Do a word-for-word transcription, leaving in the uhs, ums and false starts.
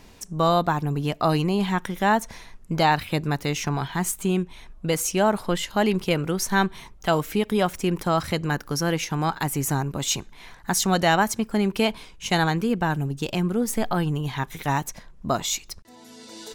با برنامه آینه حقیقت در خدمت شما هستیم. بسیار خوشحالیم که امروز هم توفیق یافتیم تا خدمتگزار شما عزیزان باشیم. از شما دعوت میکنیم که شنونده برنامه امروز آینه حقیقت باشید.